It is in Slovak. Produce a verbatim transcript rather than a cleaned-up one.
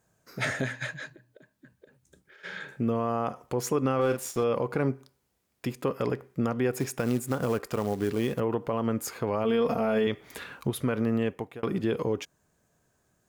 No a posledná vec, okrem týchto elekt- nabíjacích staníc na elektromobily, Europarlament schválil aj usmernenie, pokiaľ ide o